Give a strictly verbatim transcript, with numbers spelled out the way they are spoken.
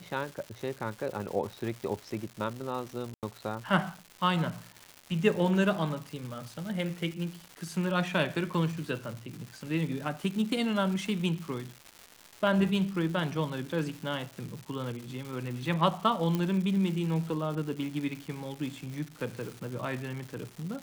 şey, şey kanka hani o sürekli ofise gitmem mi lazım yoksa? Heh, aynen. Bir de onları anlatayım ben sana. Hem teknik kısımları aşağı yukarı konuştuk zaten teknik kısım. Dediğim gibi yani teknikte en önemli şey WinPro'ydu. Ben de WinPro'yu bence onları biraz ikna ettim. Kullanabileceğim, öğrenebileceğim. Hatta onların bilmediği noktalarda da bilgi birikimim olduğu için yük tarafında bir aerodinamik tarafında